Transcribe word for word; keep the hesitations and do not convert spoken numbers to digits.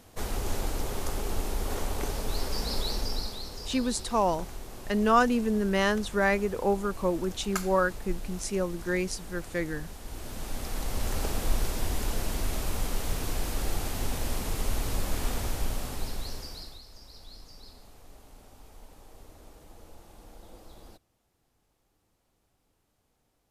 She was tall, and not even the man's ragged overcoat which she wore could conceal the grace of her figure.